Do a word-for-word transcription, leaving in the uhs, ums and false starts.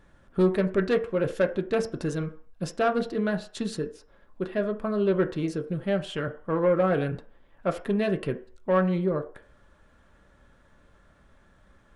Who can predict what effect a despotism established in Massachusetts would have upon the liberties of New Hampshire or Rhode Island, of Connecticut or New York?